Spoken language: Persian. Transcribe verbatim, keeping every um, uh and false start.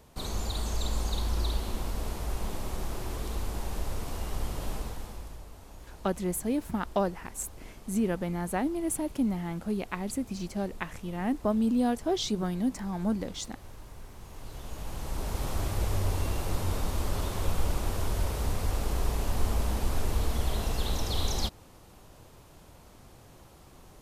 آدرس های فعال هست، زیرا به نظر می رسد که نهنگ های ارز دیجیتال اخیراً با میلیاردها شیبا اینو تعامل داشتند.